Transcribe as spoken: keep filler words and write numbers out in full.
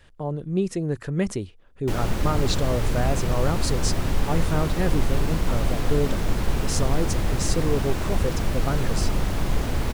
On meeting the committee, who had managed our affairs in our absence, I found everything in perfect order, besides a considerable profit at the bankers.